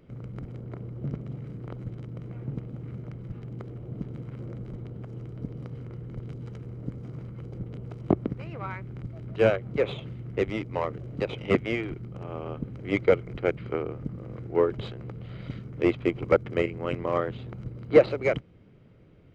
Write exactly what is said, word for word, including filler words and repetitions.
There you are. Jack. Yes. Have you, Marvin? Yes. Have you, uh, have you got in touch with uh, Wirtz and these people about the meeting, Wayne Morris? Yes, I've got